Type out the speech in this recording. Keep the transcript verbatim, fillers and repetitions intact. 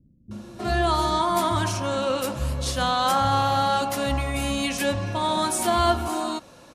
Blanche, chaque nuit je pense à vous.